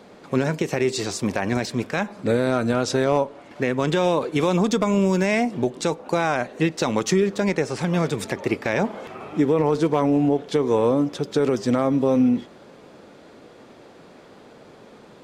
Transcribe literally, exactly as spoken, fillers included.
오늘 함께 자리해 주셨습니다. 안녕하십니까? 네, 안녕하세요. 네, 먼저 이번 호주 방문의 목적과 일정, 뭐 주요 일정에 대해서 설명을 좀 부탁드릴까요? 이번 호주 방문 목적은 첫째로 지난번